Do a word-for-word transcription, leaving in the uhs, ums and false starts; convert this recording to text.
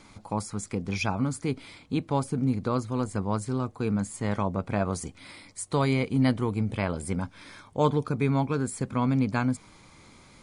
kosovske državnosti i posebnih dozvola za vozila kojima se roba prevozi. Stoje i na drugim prelazima. Odluka bi mogla da se promeni danas.